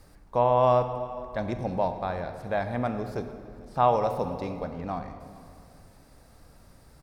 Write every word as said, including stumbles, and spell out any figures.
ก็อย่างที่ผมบอกไปอ่ะแสดงให้มันรู้สึกเศร้าและสมจริงกว่านี้หน่อย